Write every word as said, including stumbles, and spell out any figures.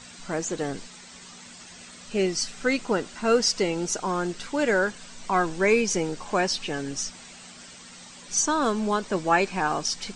president. His frequent postings on Twitter are raising questions. Some want the White House to